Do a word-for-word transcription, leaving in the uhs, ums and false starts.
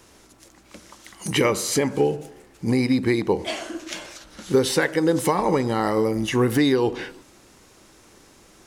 Just simple, needy people. The second and following islands reveal